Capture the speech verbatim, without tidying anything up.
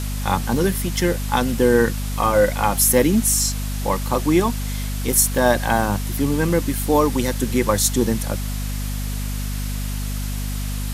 Um, another feature under our uh, settings or cogwheel is that uh, if you remember before, we had to give our student a